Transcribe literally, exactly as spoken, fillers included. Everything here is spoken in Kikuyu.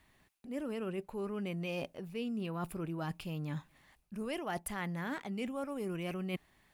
Nĩ rũĩ rũrĩkũ rũnene thĩinĩ wa bũrũri wa Kenya? Rũĩ rwa Tana nĩruo rũĩ rũrĩa rũnene